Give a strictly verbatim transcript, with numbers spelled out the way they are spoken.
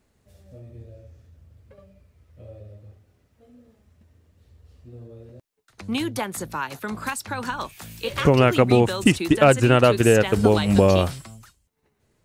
New Densify from Crest Pro Health. It actively rebuilds tooth density to extend the life of teeth.